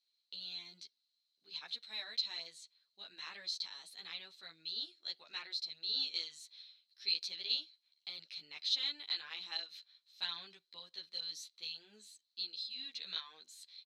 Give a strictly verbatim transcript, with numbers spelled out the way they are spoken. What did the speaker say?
And we have to prioritize what matters to us. And I know for me, like what matters to me is creativity and connection. And I have found both of those things in huge amounts